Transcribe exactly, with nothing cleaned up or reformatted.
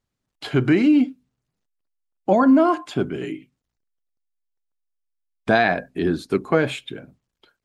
to be or not to be? That is the question.